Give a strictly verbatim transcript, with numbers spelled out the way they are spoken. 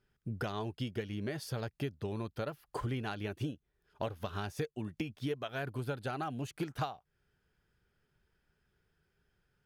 گاؤں کی گلی میں سڑک کے دونوں طرف کھلی نالیاں تھیں اور وہاں سے الٹی کیے بغیر گزر جانا مشکل تھا۔